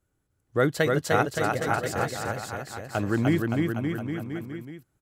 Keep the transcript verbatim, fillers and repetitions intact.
Rotate, Rotate the tab, tab, tab, tab, tab, tab, tab and remove, remove, remove, remove, remove, remove.